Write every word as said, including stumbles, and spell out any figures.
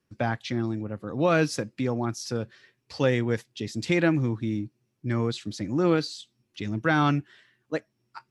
back channeling whatever it was that Beal wants to play with Jason Tatum, who he knows from Saint Louis, Jaylen Brown. Like,